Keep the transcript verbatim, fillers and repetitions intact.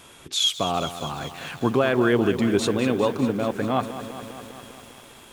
It's Spotify. We're glad we're able to do this. Elena, welcome to Mouthing Off.